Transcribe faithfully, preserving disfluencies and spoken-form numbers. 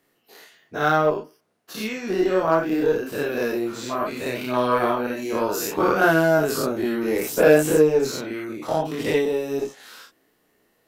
Now, do you feel happy that you might be thinking, oh, I'm going to need all this equipment, it's going to be really expensive, it's going to be really complicated.